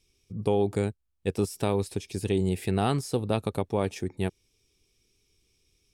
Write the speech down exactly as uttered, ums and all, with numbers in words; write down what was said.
долго это стало с точки зрения финансов, да, как оплачивать необходимо.